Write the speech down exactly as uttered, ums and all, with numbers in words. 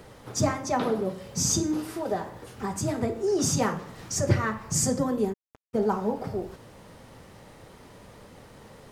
将教会有心腹的啊这样的意向，是他十多年的劳苦。